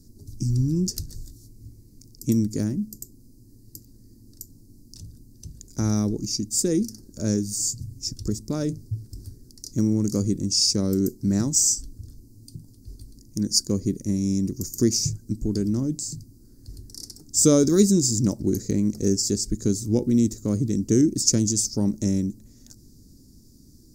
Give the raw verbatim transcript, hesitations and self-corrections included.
end end game. Uh, what you should see is you should press play, and we want to go ahead and show mouse, and let's go ahead and refresh imported nodes. So the reason this is not working is just because what we need to go ahead and do is change this from an